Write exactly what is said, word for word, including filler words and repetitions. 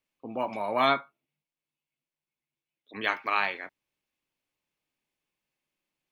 ผมบอกหมอว่า ผมอยากตายครับ